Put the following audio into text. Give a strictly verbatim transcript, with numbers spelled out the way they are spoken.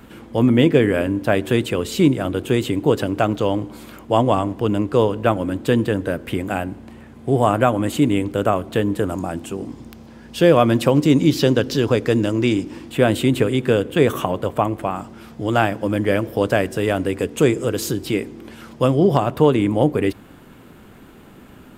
我们每个人在追求信仰的追寻过程当中，往往不能够让我们真正的平安，无法让我们心灵得到真正的满足。所以我们穷尽一生的智慧跟能力，希望寻求一个最好的方法，无奈我们人活在这样的一个罪恶的世界，我们无法脱离魔鬼的